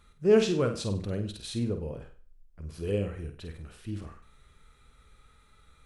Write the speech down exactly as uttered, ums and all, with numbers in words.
There she went sometimes to see the boy, and there he had taken a fever.